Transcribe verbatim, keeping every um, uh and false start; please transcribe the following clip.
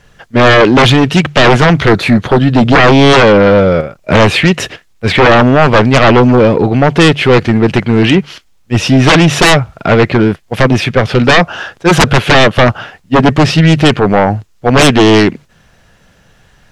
Mais la génétique, par exemple, tu produis des guerriers euh, à la suite, parce qu'à un moment, on va venir à l'homme augmenté, tu vois, avec les nouvelles technologies. Mais s'ils allient ça avec euh, pour faire des super soldats, ça, ça peut faire. Enfin, il y a des possibilités pour moi, hein. Pour moi, il y a des.